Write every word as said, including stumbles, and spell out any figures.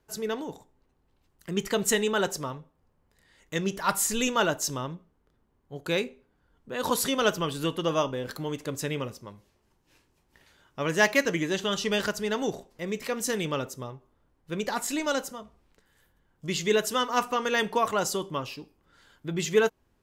עצמי נמוך. הם מתקמצנים על עצמם, הם מתעצלים על עצמם, אוקיי? והם חוסכים על עצמם, שזה אותו דבר בערך, כמו מתקמצנים על עצמם. אבל זה הקטע, בגלל זה יש לאנשים ערך עצמי נמוך. הם מתקמצנים על עצמם, ומתעצלים על עצמם. בשביל עצמם אף פעם אין להם כוח לעשות משהו, ובשביל